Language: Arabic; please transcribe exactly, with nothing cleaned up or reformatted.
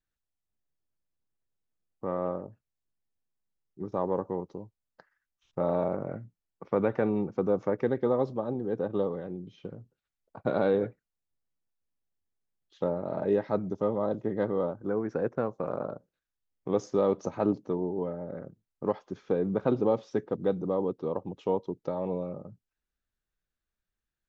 ف بتاع بركات اه. ف فده كان فده فكده كده غصب عني بقيت اهلاوي يعني مش أي- فاي حد فاهم عمل كده كده هو اهلاوي ساعتها. فبس بقى واتسحلت ورحت في دخلت بقى في السكه بجد بقى، وقت اروح ماتشات وبتاع وانا